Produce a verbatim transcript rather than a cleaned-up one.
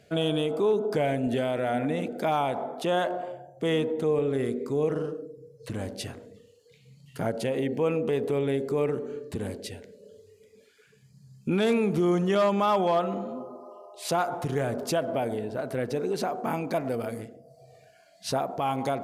niku ganjarane kacek pitulikur derajat. Kacekipun pitulikur derajat. Ning donya mawon sak derajat Pak nggih. Sak derajat iku sak pangkat lho Pak nggih. Sak pangkat